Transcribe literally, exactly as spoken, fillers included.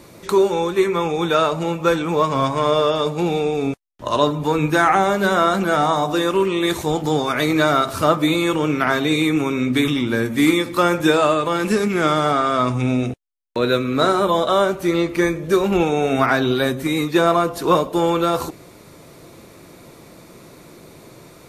لمولاه بلواه رب دعانا ناظر لخضوعنا خبير عليم بالذي قد أردناه ولما رأى تلك الدموع التي جرت وطول